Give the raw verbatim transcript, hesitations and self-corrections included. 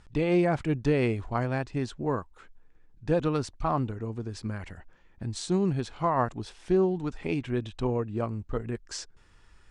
Day after day, while at his work, Daedalus pondered over this matter, and soon his heart was filled with hatred toward young Perdix.